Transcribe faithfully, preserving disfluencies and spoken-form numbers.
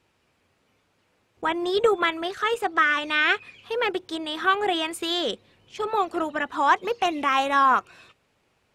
วันนี้ดูมันไม่ค่อยสบายนะให้มันไปกินในห้องเรียนสิชั่วโมงครูประพจน์ไม่เป็นไรหรอก